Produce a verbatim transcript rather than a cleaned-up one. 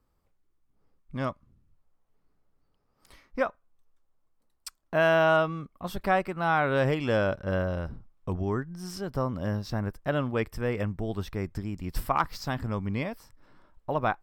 Ja. Ja. Um, als we kijken naar de hele uh, awards, dan uh, zijn het Alan Wake twee en Baldur's Gate drie die het vaakst zijn genomineerd. Allebei